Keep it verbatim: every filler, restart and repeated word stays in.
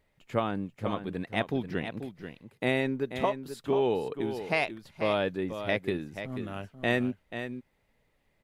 to try and come try up with an apple drink. An apple drink. And the top and the score, top score, it was hacked, it was hacked by these by hackers. These hackers. Oh, no. And, and